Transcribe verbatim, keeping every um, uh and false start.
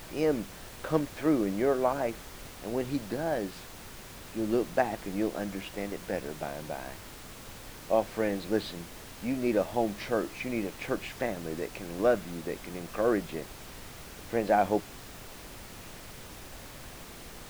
Him come through in your life. And when He does, you'll look back and you'll understand it better by and by. Oh, friends, listen. You need a home church. You need a church family that can love you, that can encourage you. Friends, I hope